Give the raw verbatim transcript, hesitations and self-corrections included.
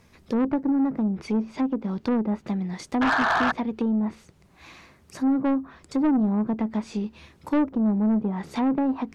銅鐸の中に吊り下げて音を出すための下も設計されています。その後、徐々に大型化し、後期のものでは最大ひゃく